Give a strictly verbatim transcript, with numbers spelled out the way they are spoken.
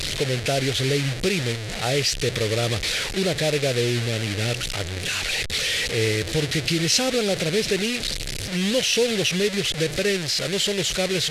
comentarios le imprimen a este programa una carga de humanidad admirable. Eh, porque quienes hablan a través de mí no son los medios de prensa, no son los cables